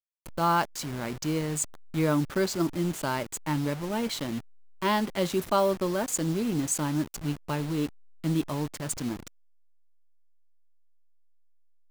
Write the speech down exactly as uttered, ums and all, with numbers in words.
thoughts, your ideas, your own personal insights and revelation, and as you follow the lesson reading assignments week by week in the Old Testament.